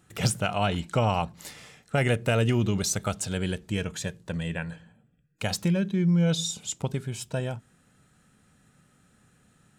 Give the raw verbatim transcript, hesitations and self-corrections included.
pitkästä aikaa. Kaikille täällä YouTubessa katseleville tiedoksi, että meidän kästi löytyy myös Spotifysta ja